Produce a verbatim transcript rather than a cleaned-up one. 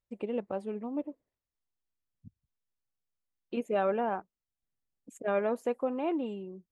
Si quiere le paso el número y se habla, se habla usted con él y